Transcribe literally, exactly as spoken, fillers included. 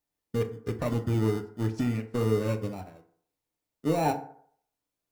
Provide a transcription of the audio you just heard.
they, they probably were, were seeing it further ahead than I have. Yeah.